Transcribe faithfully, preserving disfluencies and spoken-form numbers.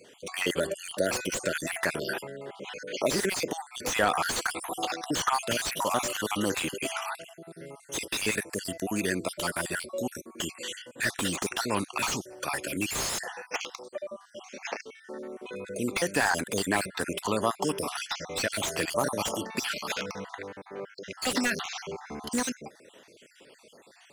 eivät tarkista ikällä. Esimerkiksi ja askelua, uskaltaisiko astella mökillaan. Se kierteli puiden takana ja kurkki, näkiikö talon asukkaita missään. Kun ketään ei näyttänyt olevan kotona, se asteli varovasti pihalle. Minä, minä,